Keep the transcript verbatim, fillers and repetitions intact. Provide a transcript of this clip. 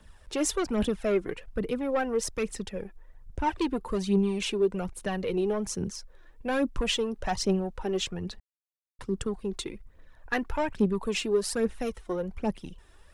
Jess was not a favourite, but everyone respected her, partly because you knew she would not stand any nonsense, no pushing, patting or punishment, till talking to, and partly because she was so faithful and plucky.